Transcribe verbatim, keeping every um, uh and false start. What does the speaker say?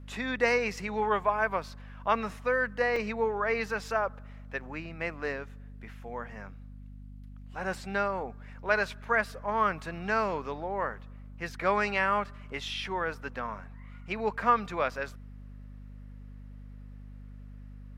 Two days he will revive us. On the third day he will raise us up, that we may live before him. Let us know, let us press on to know the Lord. His going out is sure as the dawn. He will come to us as